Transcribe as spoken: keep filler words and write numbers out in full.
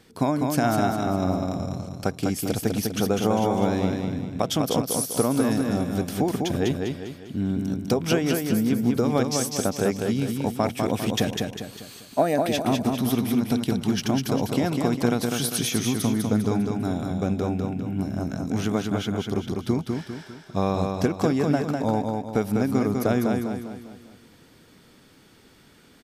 końca takiej strategii sprzedażowej, patrząc od, od strony wytwórczej, dobrze jest nie budować strategii w oparciu o feature. O jakieś, a bo tu zrobimy takie błyszczące okienko i teraz wszyscy się rzucą i będą, będą używać naszego produktu, tylko jednak o pewnego rodzaju